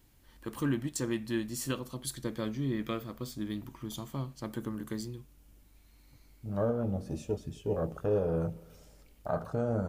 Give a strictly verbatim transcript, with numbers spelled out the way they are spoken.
Puis après, le but, ça va être de- d'essayer de rattraper ce que tu as perdu. Et bref, après, ça devient une boucle sans fin. C'est un peu comme le casino. Ouais, ouais, non, c'est sûr, c'est sûr. Après, euh, après, euh,